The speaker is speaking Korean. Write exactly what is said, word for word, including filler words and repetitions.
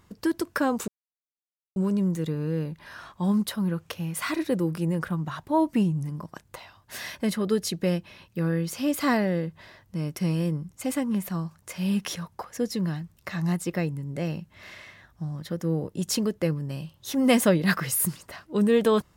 뚜뚝한 부모님들을 엄청 이렇게 사르르 녹이는 그런 마법이 있는 것 같아요. 저도 집에 열세 살 네, 된 세상에서 제일 귀엽고 소중한 강아지가 있는데 어, 저도 이 친구 때문에 힘내서 일하고 있습니다. 오늘도